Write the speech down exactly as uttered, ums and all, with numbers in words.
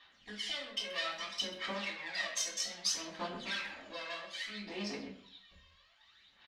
The film came out after Progeny had set himself on the well three days ago.